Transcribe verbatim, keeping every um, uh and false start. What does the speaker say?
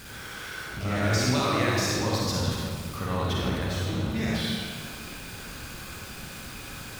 Uh, yes, well, yes, it was in terms of chronology, I guess. Yes.